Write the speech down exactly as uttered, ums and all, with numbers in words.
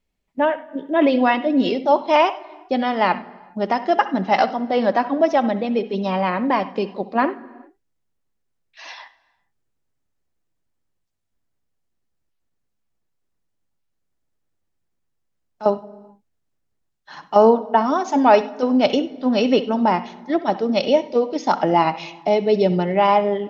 nó nó liên quan tới nhiều yếu tố khác, cho nên là người ta cứ bắt mình phải ở công ty, người ta không có cho mình đem việc về nhà làm, bà kỳ cục lắm. Ừ. Ừ đó, xong rồi tôi nghỉ tôi nghỉ việc luôn bà. Lúc mà tôi nghỉ á, tôi cứ sợ là ê bây giờ mình ra